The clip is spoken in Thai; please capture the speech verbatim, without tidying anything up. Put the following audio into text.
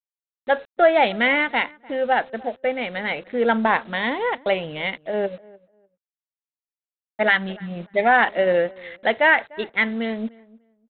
แล้วตัวใหญ่มากอ่ะคือแบบจะพกไปไหนมาไหนคือลำบากมากอะไรอย่างเงี้ยเออเวลามีใช่ป่ะเออแล้วก็อีกอันนึง